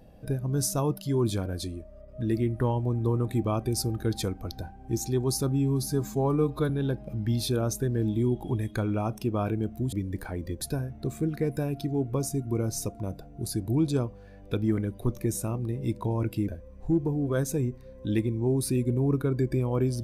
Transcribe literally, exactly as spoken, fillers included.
हमें साउथ की ओर जाना चाहिए। लेकिन टॉम उन दोनों की बातें सुनकर चल पड़ता है, इसलिए वो सभी उसे फॉलो करने लगता। बीच रास्ते में ल्यूक उन्हें कल रात के बारे में पूछ भी दिखाई देता है, तो फिल कहता है कि वो बस एक बुरा सपना था, उसे भूल जाओ। तभी उन्हें खुद के सामने एक और केस है, हूबहू वैसा ही, लेकिन वो उसे इग्नोर कर देते हैं और इस